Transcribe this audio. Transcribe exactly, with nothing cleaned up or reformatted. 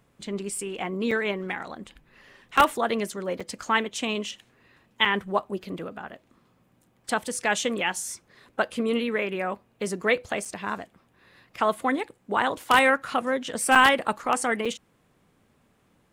D C and near in Maryland, how flooding is related to climate change, and what we can do about it. Tough discussion, yes, but community radio is a great place to have it. California wildfire coverage aside, across our nation,